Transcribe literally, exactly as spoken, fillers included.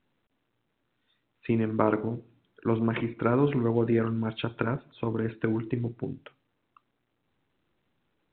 Sin embargo, los magistrados luego dieron marcha atrás sobre este último punto.